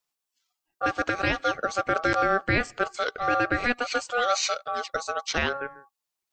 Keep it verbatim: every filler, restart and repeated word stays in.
На фотографіях у супердолі без перці в мене багато що стволіше, ніж у звичайному.